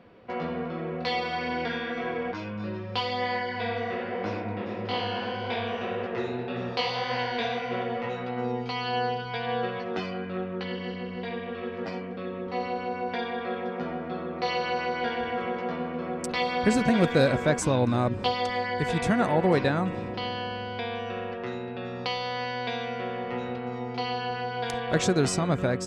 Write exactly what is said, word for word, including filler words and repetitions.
Here's the thing with the effects level knob. If you turn it all the way down, actually there's some effects.